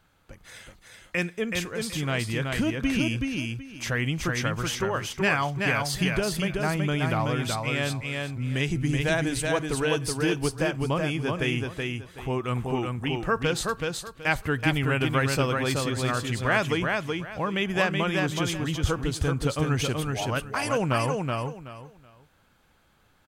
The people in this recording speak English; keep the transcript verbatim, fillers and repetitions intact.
An interesting, An interesting idea, idea could, be, could be trading for trading Trevor Story. Now, now, yes, he yes, does he make does nine million dollars, and, and maybe, maybe that is that what, is the Reds what the Reds did with that with money that, money that they, that they quote unquote, unquote repurposed, repurposed after getting after rid of Raisel Iglesias and Archie Bradley, Bradley, or maybe that money was just repurposed into ownership's wallet. I don't know. I don't know.